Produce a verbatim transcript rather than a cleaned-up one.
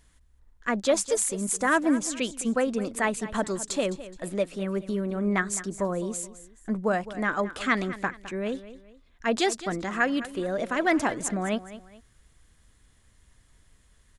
I'd just as soon starve in the streets and wade in its icy puddles too, as live here with you and your nasty boys, and work in that old canning factory. I just wonder how you'd feel if I went out this morning